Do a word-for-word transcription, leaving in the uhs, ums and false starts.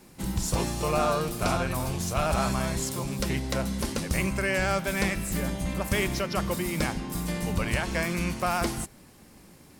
Sotto l'altare non sarà mai sconfitta, e mentre a Venezia la feccia giacobina ubriaca in pazzo